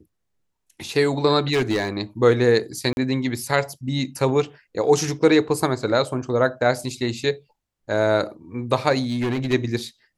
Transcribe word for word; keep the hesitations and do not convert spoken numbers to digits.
şey uygulanabilirdi yani. Böyle senin dediğin gibi sert bir tavır ya o çocuklara yapılsa mesela sonuç olarak dersin işleyişi e, daha iyi yöne gidebilir.